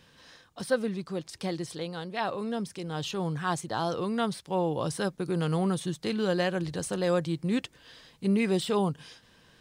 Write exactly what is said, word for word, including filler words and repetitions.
Og så vil vi kunne kalde det slænger. En hver ungdomsgeneration har sit eget ungdomssprog, og så begynder nogen at synes, det lyder latterligt, og så laver de et nyt, en ny version.